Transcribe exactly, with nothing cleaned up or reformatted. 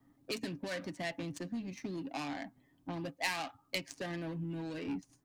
it's important to tap into who you truly are um, without external noise.